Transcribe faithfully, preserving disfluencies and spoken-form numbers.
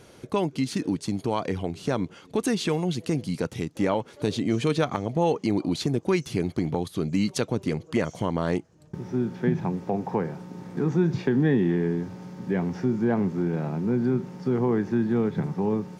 讲其实有真大的风险，国际上拢是建议甲提掉，但是杨小姐翁仔某因为有新的过程并不顺利，才决定拼看卖。就是非常崩溃啊！就是前面也两次这样子啊，那就最后一次就想说